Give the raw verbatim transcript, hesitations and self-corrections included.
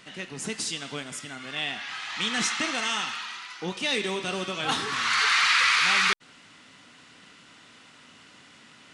結構セクシーな声が好きなんでね、みんな知ってるかな。沖合良太郎とかよく